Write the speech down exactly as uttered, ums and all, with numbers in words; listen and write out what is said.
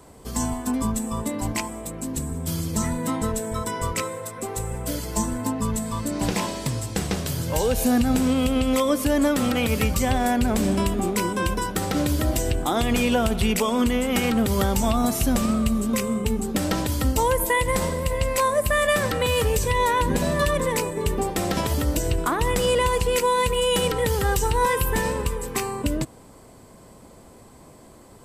ओ सनम ओ सनम मेरी जानम आनिल जीवने नुआ मौसम ओ सनम ओ सनम मेरी जानम आनिल जीवने नुआ मौसम।